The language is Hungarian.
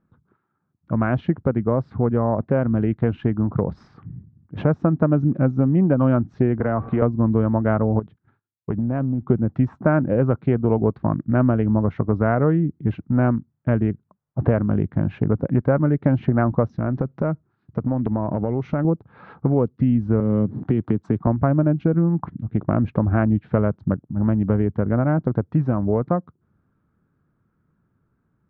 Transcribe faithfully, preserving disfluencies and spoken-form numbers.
A másik pedig az, hogy a termelékenységünk rossz. És ezt szerintem ez, ez minden olyan cégre, aki azt gondolja magáról, hogy, hogy nem működne tisztán, ez a két dolog ott van. Nem elég magasak az árai, és nem elég a termelékenység. A termelékenység nálunk azt jelentette, tehát mondom a, a valóságot, volt tíz uh, pé pé cé kampánymenedzserünk, akik már nem is tudom hány ügyfelet, meg, meg mennyi bevételt generáltak, tehát tízen voltak,